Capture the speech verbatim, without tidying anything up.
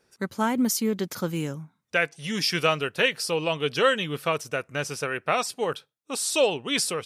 replied Monsieur de Treville, that you should undertake so long a journey without that necessary passport, a sole resource